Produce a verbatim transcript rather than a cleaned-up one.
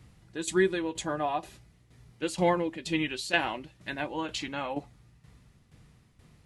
this relay will turn off, this horn will continue to sound, and that will let you know